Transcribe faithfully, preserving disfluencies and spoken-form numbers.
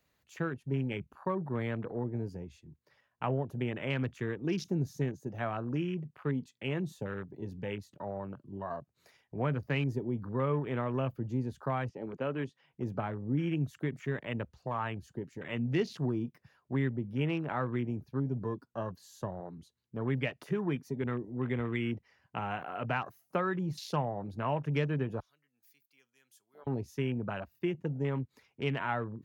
church being a programmed organization. I want to be an amateur, at least in the sense that how I lead, preach, and serve is based on love. And one of the things that we grow in our love for Jesus Christ and with others is by reading Scripture and applying Scripture. And this week, we are beginning our reading through the book of Psalms. Now, we've got two weeks that gonna, we're going to read uh, about thirty Psalms. Now, altogether, there's one hundred fifty of them, so we're only seeing about a fifth of them in our